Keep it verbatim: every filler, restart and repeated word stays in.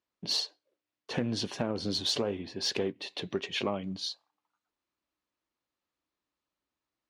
Tens of thousands of slaves escaped to British lines.